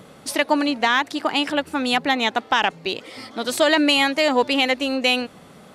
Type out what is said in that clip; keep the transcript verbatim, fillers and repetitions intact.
Nossa comunidade que eigenlijk van minha planeta para pé. Não solamente hopi gente tem